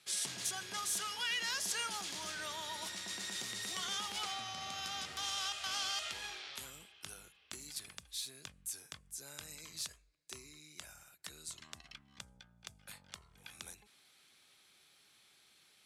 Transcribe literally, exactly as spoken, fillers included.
传统社会的是我慕容。有了一只狮子在山地亚克苏。